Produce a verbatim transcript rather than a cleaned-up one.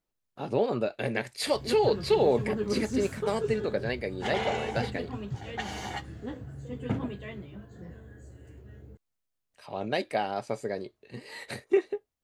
あ、どうなんだ。え、なんか超、超、超ガッチガチに固まってるとかじゃない限りないかもね、確かに。変わんないか、さすがに。